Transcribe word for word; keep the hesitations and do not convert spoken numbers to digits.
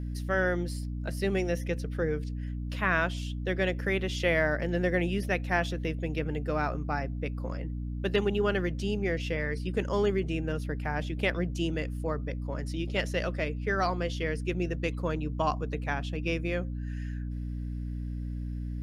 firms, assuming this gets approved, cash. They're going to create a share, and then they're going to use that cash that they've been given to go out and buy Bitcoin. But then when you want to redeem your shares, you can only redeem those for cash. You can't redeem it for Bitcoin. So you can't say, okay, here are all my shares. Give me the Bitcoin you bought with the cash I gave you.